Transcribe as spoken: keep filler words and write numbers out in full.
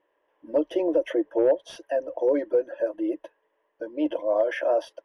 Noting that reports, and Reuben heard it, a Midrash asked,